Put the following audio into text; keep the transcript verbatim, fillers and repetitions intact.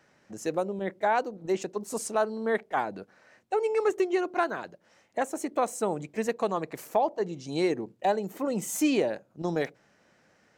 Você vai no mercado, deixa todo o seu salário no mercado. Então ninguém mais tem dinheiro para nada. Essa situação de crise econômica e falta de dinheiro, ela influencia no mercado.